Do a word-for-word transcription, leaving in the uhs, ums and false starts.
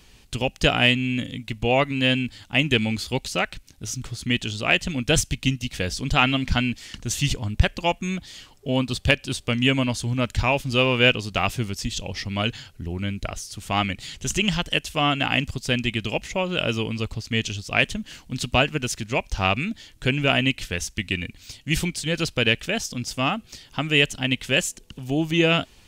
droppt er einen geborgenen Eindämmungsrucksack. Das ist ein kosmetisches Item und das beginnt die Quest. Unter anderem kann das Viech auch ein Pet droppen und das Pet ist bei mir immer noch so hundert K auf dem Server wert, also dafür wird es sich auch schon mal lohnen, das zu farmen. Das Ding hat etwa eine einprozentige Drop-Chance, also unser kosmetisches Item, und sobald wir das gedroppt haben, können wir eine Quest beginnen. Wie funktioniert das bei der Quest? Und zwar haben wir jetzt eine Quest, wo wir